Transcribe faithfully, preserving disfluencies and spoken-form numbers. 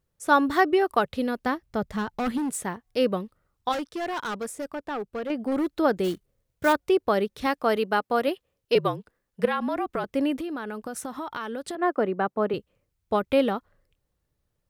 ସମ୍ଭାବ୍ୟ କଠିନତା ତଥା ଅହିଂସା ଏବଂ ଐକ୍ୟର ଆବଶ୍ୟକତା ଉପରେ ଗୁରୁତ୍ୱ ଦେଇ ପ୍ରତି ପରୀକ୍ଷା କରିବା ପରେ ଏବଂ ଗ୍ରାମର ପ୍ରତିନିଧିମାନଙ୍କ ସହ ଆଲୋଚନା କରିବା ପରେ ପଟେଲ